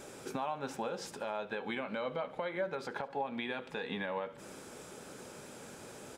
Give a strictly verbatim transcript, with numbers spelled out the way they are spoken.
It's not on this list uh, that we don't know about quite yet. There's a couple on Meetup that, you know,